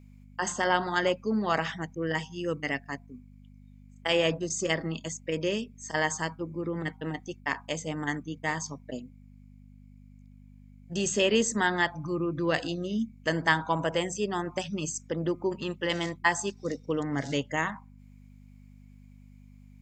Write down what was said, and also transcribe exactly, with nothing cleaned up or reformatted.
Assalamualaikum warahmatullahi wabarakatuh. Saya Jusiarni S P D, salah satu guru matematika S M A tiga Sopeng. Di seri Semangat Guru dua ini tentang kompetensi non-teknis pendukung implementasi kurikulum merdeka,